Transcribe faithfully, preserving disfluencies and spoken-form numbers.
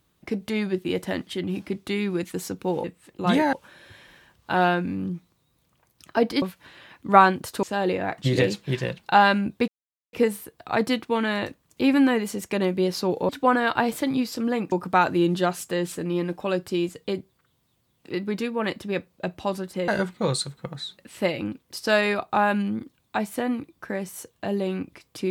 could do with the attention, who could do with the support. Like, yeah. Um, I did rant talk earlier, actually. You did, you did. Um, because I did want to, even though this is going to be a sort of, I want to, I sent you some links talk about the injustice and the inequalities. It, it we do want it to be a, a positive. Yeah, of course, of course. Thing. So, um, I sent Chris a link to